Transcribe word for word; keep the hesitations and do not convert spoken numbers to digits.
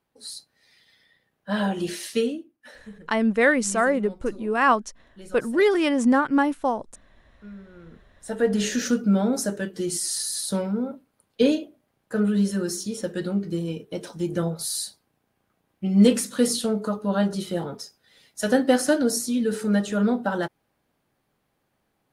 Ah, les fées, I am very les sorry to put you élémentaux, out, les but really it ancêtres. is not my fault. Hmm, Ça peut être des chuchotements, ça peut être des sons, et, comme je vous disais aussi, ça peut donc des- être des danses, une expression corporelle différente. Certaines personnes aussi le font naturellement par la